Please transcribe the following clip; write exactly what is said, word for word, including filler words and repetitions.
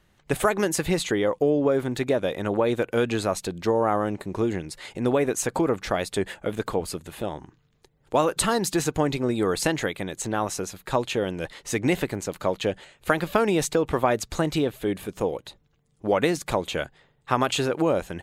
The fragments of history are all woven together in a way that urges us to draw our own conclusions, in the way that Sokurov tries to over the course of the film. While at times disappointingly Eurocentric in its analysis of culture and the significance of culture, Francophonia still provides plenty of food for thought. What is culture? How much is it worth, and